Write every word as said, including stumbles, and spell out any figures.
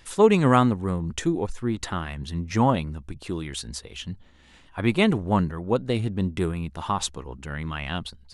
Floating around the room two or three times, enjoying the peculiar sensation, I began to wonder what they had been doing at the hospital during my absence.